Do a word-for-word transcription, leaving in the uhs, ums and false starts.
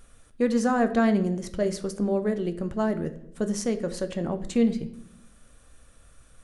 Your desire of dining in this place was the more readily complied with for the sake of such an opportunity.